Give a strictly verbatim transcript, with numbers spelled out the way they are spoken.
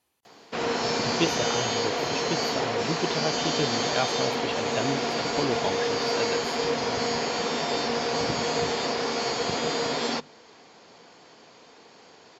Bisher eingesetzte Spitze einer Jupiter-Rakete wurde erstmals durch ein dann das Apollo-Raumschiff ersetzt.